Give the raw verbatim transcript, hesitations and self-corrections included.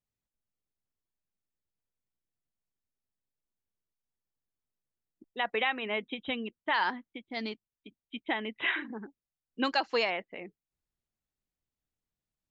La pirámide de Chichen Itza, Chichen, It- Chichen Itza. Nunca fui a ese.